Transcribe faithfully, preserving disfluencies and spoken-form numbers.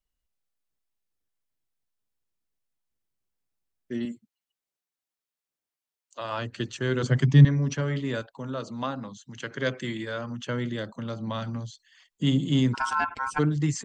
Sí. Ay, qué chévere. O sea que tiene mucha habilidad con las manos, mucha creatividad, mucha habilidad con las manos. Y, y entonces el diseño